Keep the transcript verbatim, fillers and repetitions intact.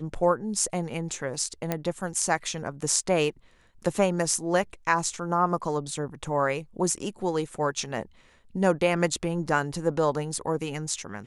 importance and interest in a different section of the state, the famous Lick Astronomical Observatory was equally fortunate, no damage being done to the buildings or the instruments.